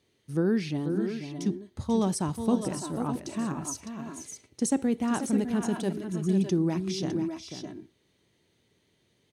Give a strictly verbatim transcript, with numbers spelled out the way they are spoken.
version, version to pull us off focus or off task, task, to separate that to from separate the concept of redirection. redirection.